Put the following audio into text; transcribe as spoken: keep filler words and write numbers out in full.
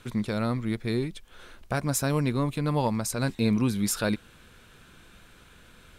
می‌کردم روی پیج. بعد مثلا یه بار نگاه می‌کردم آقا مثلا امروز ویز خلیفه